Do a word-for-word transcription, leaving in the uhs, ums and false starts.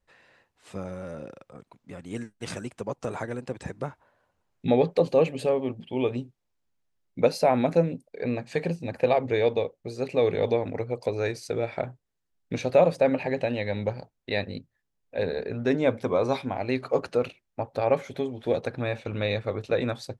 ف يعني ايه اللي يخليك تبطل الحاجة اللي انت بتحبها؟ ما بطلتهاش بسبب البطولة دي. بس عامة انك فكرة انك تلعب رياضة بالذات لو رياضة مرهقة زي السباحة، مش هتعرف تعمل حاجة تانية جنبها يعني. آه، الدنيا بتبقى زحمة عليك أكتر، ما بتعرفش تظبط وقتك مية في المية، فبتلاقي نفسك